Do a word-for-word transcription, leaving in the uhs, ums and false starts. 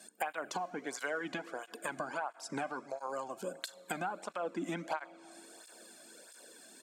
And our topic is very different and perhaps never more relevant, and that's about the impact